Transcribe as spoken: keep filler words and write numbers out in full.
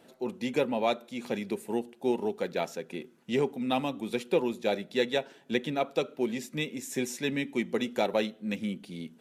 और दीगर मवाद की खरीदो फरोख्त को रोका जा सके। यह हुक्मनामा गुज़श्ता रोज जारी किया गया, लेकिन अब तक पुलिस ने इस सिलसिले में कोई बड़ी कार्रवाई नहीं की।